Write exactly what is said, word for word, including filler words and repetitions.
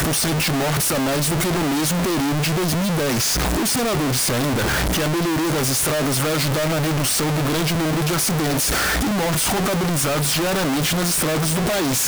por cento de mortes a mais do que no mesmo período de dois mil e dez. O senador disse ainda que a melhoria das estradas vai ajudar na redução do grande número de acidentes e mortes contabilizados diariamente nas estradas do país.